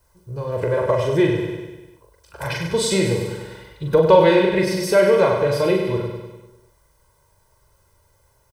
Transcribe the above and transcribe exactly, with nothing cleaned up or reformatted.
na primeira parte do vídeo? Acho impossível. Então talvez ele precise se ajudar, ter essa leitura.